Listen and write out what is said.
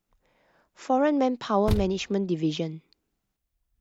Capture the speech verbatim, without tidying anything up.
Foreign Manpower Management Division